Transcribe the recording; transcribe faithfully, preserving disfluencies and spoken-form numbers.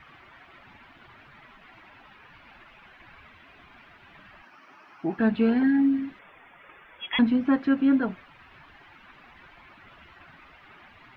我感觉，感觉在这边的